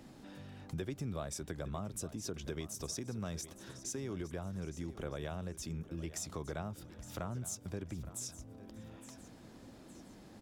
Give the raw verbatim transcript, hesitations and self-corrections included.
devetindvajsetega marca tisoč devetsto sedemnajst se je v Ljubljani rodil prevajalec in leksikograf Franc Verbinc.